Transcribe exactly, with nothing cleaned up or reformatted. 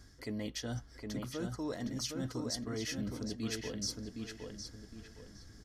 In nature, took vocal and instrumental inspiration from the Beach Boys.